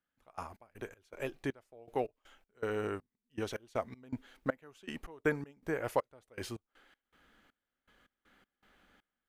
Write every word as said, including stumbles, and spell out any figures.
arbejde, altså alt det, der foregår øh, i os alle sammen. Men man kan jo se på den mængde af folk, der er stresset.